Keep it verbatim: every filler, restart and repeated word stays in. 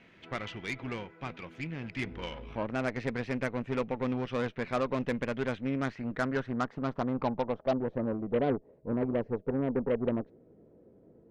Para su vehículo, patrocina el tiempo. Jornada que se presenta con cielo poco nuboso despejado, con temperaturas mínimas sin cambios y máximas también con pocos cambios en el litoral. En Águila se espera una temperatura máxima